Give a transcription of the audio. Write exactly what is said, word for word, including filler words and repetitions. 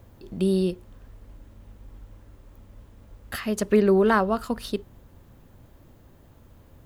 ดีใครจะไปรู้ล่ะว่าเขาคิด